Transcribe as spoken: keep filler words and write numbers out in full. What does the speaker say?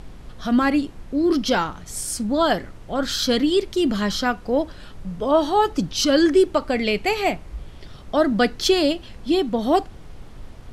हमारी ऊर्जा, स्वर और शरीर की भाषा को बहुत जल्दी पकड़ लेते हैं और बच्चे ये बहुत